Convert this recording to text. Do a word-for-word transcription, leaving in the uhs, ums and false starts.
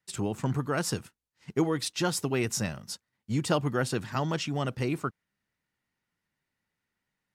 tool from Progressive. It works just the way it sounds. You tell Progressive how much you want to pay for